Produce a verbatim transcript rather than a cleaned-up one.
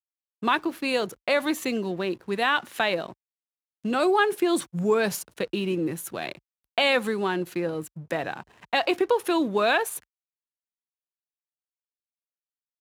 Michael Fields, every single week, without fail, no one feels worse for eating this way. Everyone feels better. If people feel worse,